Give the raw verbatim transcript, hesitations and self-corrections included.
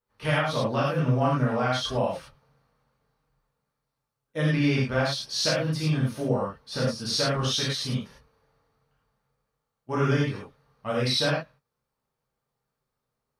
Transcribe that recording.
Cavs eleven and one in their last twelve. N B A best seventeen and four since December sixteenth. What do they do? Are they set?